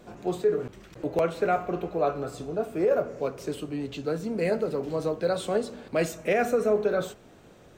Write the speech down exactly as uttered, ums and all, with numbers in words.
posterior. O código será protocolado na segunda-feira, pode ser submetido às emendas, algumas alterações, mas essas alterações